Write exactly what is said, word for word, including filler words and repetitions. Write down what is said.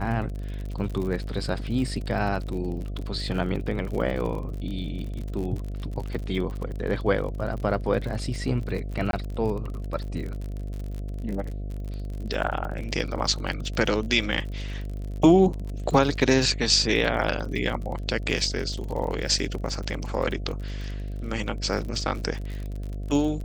con tu destreza física, tu, tu posicionamiento en el juego y, y tu, tu objetivo pues, de, de juego para, para poder así siempre ganar todos los partidos. Ya entiendo más o menos, pero dime, ¿tú cuál crees que sea, digamos, ya que este es tu hobby, así tu pasatiempo favorito? Me imagino que sabes bastante. ¿Tú